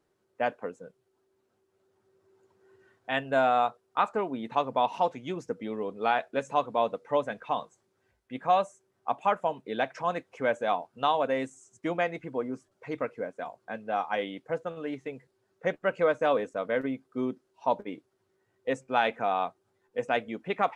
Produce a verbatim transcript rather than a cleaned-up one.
that person. And uh, after we talk about how to use the bureau, let's talk about the pros and cons. Because apart from electronic Q S L, nowadays still many people use paper Q S L. And uh, I personally think paper Q S L is a very good hobby. It's like uh, it's like you pick up